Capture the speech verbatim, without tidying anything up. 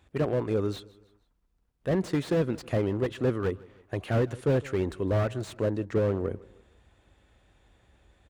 We don't want the others." Then two servants came in rich livery and carried the fir tree into a large and splendid drawing room.